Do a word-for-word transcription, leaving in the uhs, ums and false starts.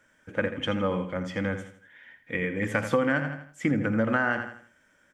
estar escuchando canciones eh, de esa zona sin entender nada.